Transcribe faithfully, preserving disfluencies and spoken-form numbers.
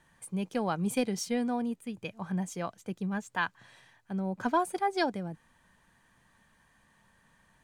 ですね、今日は見せる収納についてお話をしてきました。あのカバースラジオでは